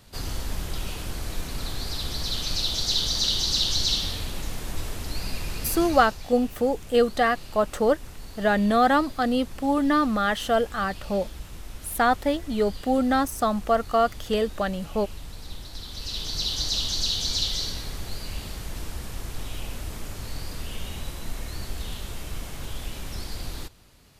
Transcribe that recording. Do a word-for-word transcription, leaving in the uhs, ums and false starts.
Wushu वा कुङ फू एउटा कठोर र नरम अनि पूर्ण मार्सल आर्ट हो, साथै यो पूर्ण सम्पर्क खेल पनि हो।